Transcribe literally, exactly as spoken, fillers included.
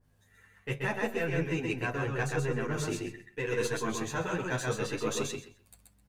Está especialmente indicado en casos de neurosis, pero desaconsejado en casos de psicosis.